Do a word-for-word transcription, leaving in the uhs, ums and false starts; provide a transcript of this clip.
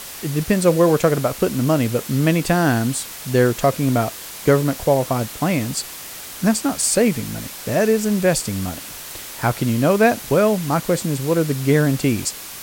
it depends on where we're talking about putting the money, but many times they're talking about government qualified plans, and that's not saving money. That is investing money. How can you know that? Well, my question is, what are the guarantees?